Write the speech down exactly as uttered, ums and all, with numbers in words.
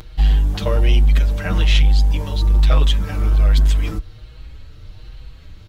Tori, because apparently she's the most intelligent out of our three